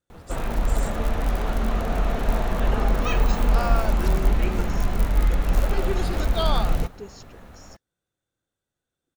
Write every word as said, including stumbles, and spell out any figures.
Uh, let me see the dog. Districts.